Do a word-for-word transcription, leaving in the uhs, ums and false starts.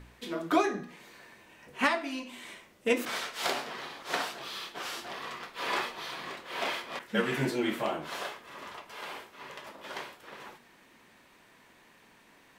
I'm good, happy, and everything's gonna be fine.